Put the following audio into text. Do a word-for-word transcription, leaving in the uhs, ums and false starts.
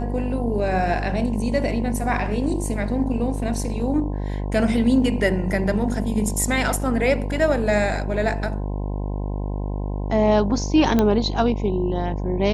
كله آه، اغاني جديده، تقريبا سبع اغاني سمعتهم كلهم في نفس اليوم. كانوا حلوين جدا، كان دمهم خفيف. انت بتسمعي اصلا راب وكده ولا ولا لا؟ آه بصي، انا ماليش قوي في ال- في الراب.